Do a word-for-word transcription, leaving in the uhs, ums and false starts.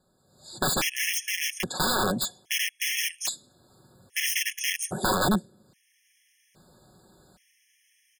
Tolerance.